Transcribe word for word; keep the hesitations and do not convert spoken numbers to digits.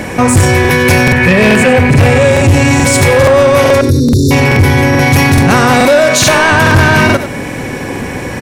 There's a place for I'm a child.